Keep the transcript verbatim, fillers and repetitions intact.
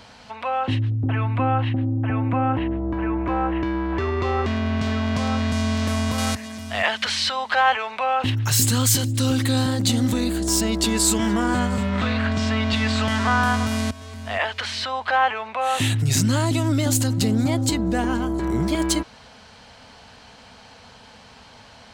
Это, сука, любовь. Остался только один выход — сойти с ума. Выход — сойти с ума. Это, сука, любовь. Не знаю места, где нет тебя, нет тебя.